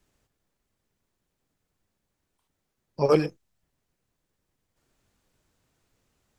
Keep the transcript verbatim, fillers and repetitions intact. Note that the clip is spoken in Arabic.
قول.